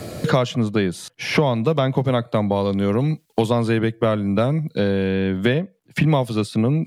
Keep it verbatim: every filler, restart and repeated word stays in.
Karşınızdayız. Şu anda ben Kopenhag'dan bağlanıyorum. Ozan Zeybek Berlin'den ee, ve film hafızasının